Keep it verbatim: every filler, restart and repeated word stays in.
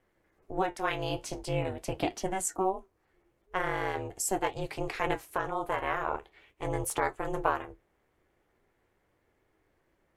what do I need to do to get to this goal? Um, so that you can kind of funnel that out and then start from the bottom.